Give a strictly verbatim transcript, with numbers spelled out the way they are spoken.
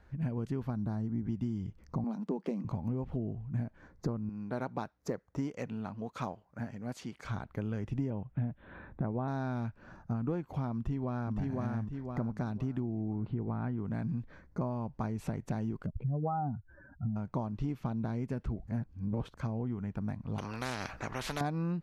นะ Virgil van Dijk วี วี ดี กองหลังตัวเก่งของลิเวอร์พูลนะฮะจนได้รับบาดเจ็บที่เอ็นหลังหัวเข่านะเห็นว่าฉีกขาดกันเลยทีเดียวนะฮะแต่ว่าด้วยความที่ว่าที่ว่ากรรมการที่ดูเฮียวาอยู่นั้นก็ไปใส่ใจอยู่กับแค่ว่าก่อนที่ฟันไดจะถูกนะโรสเขาอยู่ในตำแหน่งหลังหน้าแต่เพราะฉะนั้น